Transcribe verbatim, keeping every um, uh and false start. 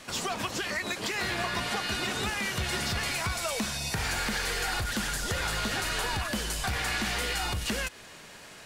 Representing the game, motherfucker, your name is a chain hollow.